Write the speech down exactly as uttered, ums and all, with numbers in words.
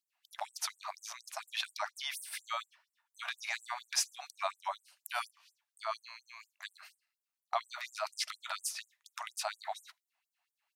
aufzubauen. Das ist natürlich attraktiv für Leute, die gerne ein bisschen rumplanen wollen. Ja. Ähm, aber wie gesagt, ich glaube, dass die Polizei auch